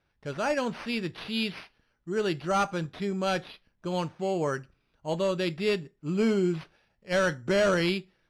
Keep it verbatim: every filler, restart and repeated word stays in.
because I don't see the Chiefs really dropping too much going forward, although they did lose Eric Berry,